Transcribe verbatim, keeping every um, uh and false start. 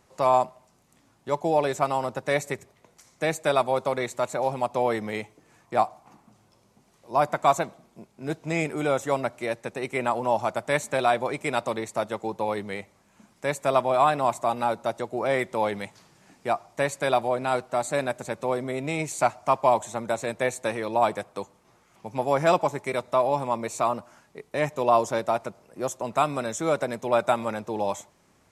Tota, joku oli sanonut, että testit, testeillä voi todistaa, että se ohjelma toimii. Ja laittakaa se nyt niin ylös jonnekin, että te ikinä unohda, että testeillä ei voi ikinä todistaa, että joku toimii. Testeillä voi ainoastaan näyttää, että joku ei toimi. Ja testeillä voi näyttää sen, että se toimii niissä tapauksissa, mitä sen testeihin on laitettu. Mutta mä voin helposti kirjoittaa ohjelman, missä on ehtolauseita, että jos on tämmöinen syöte, niin tulee tämmöinen tulos.